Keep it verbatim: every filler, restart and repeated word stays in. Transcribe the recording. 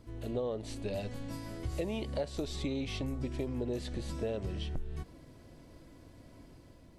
announced that any association between meniscus damage